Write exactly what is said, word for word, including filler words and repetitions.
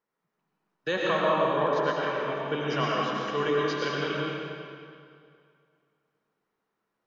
They have covered a broad spectrum of film genres, including experimental